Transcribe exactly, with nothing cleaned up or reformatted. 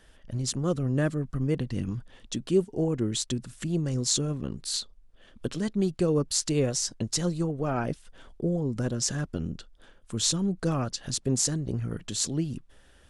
and his mother never permitted him to give orders to the female servants. But let me go upstairs and tell your wife all that has happened, for some god has been sending her to sleep."